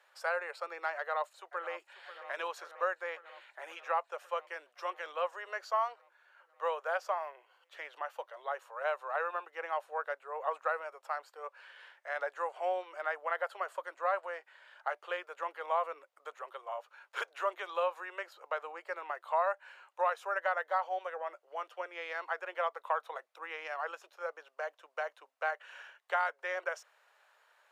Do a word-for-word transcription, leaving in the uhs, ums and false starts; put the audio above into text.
Saturday or Sunday night. I got off super late, and it was his birthday, and he dropped the fucking Drunken Love remix song. Bro, that song changed my fucking life forever. I remember getting off work. I drove. I was driving at the time still, and I drove home. And I, when I got to my fucking driveway, I played the Drunken Love and the Drunken Love, the Drunken Love remix by The Weeknd in my car. Bro, I swear to God, I got home like around one twenty a m I didn't get out the car till like three a m I listened to that bitch back to back to back. God damn, that's.